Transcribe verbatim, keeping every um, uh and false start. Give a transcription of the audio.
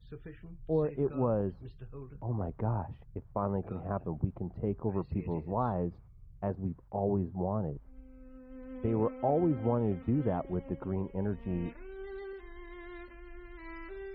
sufficient? Or it was, Mister Holden? Oh my gosh, it finally can happen. We can take over people's lives as we've always wanted. They were always wanting to do that with the green energy